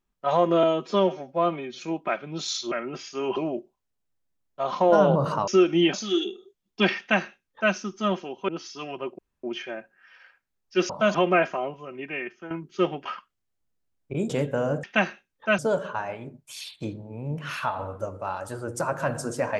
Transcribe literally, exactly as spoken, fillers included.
然后呢，政府帮你出百分之十、百分之十五，然后那么好。是你是对，但但是政府会有十五的股股权，就是但是后卖房子你得分政府把，你觉得但但这还挺好的吧？就是乍看之下还